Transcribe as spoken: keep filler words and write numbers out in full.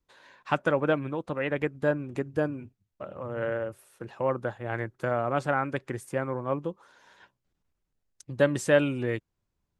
حتى لو بدأ من نقطة بعيدة جدا جدا. آه، في الحوار ده يعني انت مثلا عندك كريستيانو رونالدو، ده مثال